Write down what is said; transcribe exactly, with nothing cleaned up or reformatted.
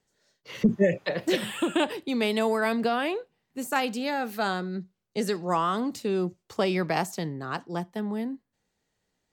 You may know where I'm going. This idea of, um, is it wrong to play your best and not let them win?